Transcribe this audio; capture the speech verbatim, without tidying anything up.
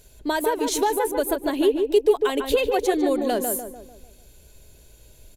माझा विश्वासच बसत नाही की तू आणखी एक वचन मोडलंस.